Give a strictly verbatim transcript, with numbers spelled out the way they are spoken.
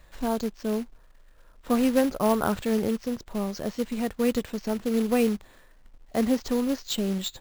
felt it so, for he went on after an instant's pause, as if he had waited for something in vain, and his tone was changed.